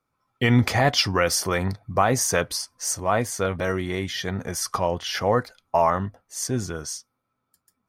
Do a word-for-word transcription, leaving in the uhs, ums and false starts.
In catch wrestling, biceps slicer variation is called short arm scissors.